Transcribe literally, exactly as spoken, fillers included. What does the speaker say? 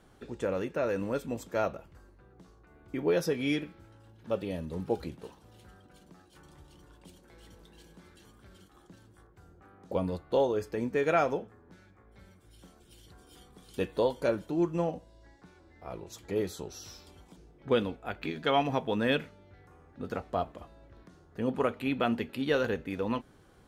cucharadita de nuez moscada. Y voy a seguir batiendo un poquito. Cuando todo esté integrado, le toca el turno a los quesos. Bueno, aquí que vamos a poner nuestras papas. Tengo por aquí mantequilla derretida, una,